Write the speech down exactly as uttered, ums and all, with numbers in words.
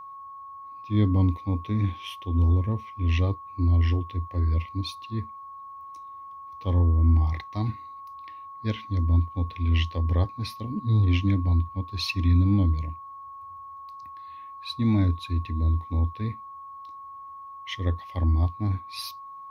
Две банкноты сто долларов лежат на желтой поверхности второго марта. Верхняя банкнота лежит обратной стороной, и нижняя банкнота с серийным номером. Снимаются эти банкноты широкоформатно с